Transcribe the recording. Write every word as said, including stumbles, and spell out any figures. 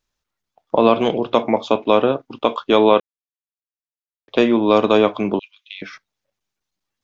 Аларның уртак максатлары, уртак хыяллары, үтә юллары да якын булырга тиеш.